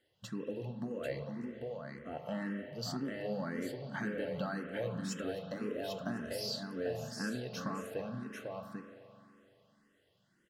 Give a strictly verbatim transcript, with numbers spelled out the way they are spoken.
to a little boy, uh, and this little boy had been diagnosed with A L S, with amyotrophic